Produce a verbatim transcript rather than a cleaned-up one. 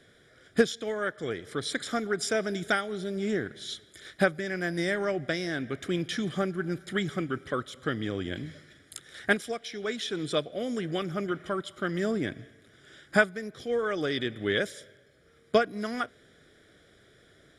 historically, for six hundred seventy thousand years, have been in a narrow band between two hundred and three hundred parts per million, and fluctuations of only one hundred parts per million have been correlated with, but not